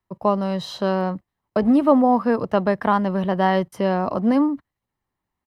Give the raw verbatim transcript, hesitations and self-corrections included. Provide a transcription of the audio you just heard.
виконуєш, е, одні вимоги, у тебе екрани виглядають, е, одним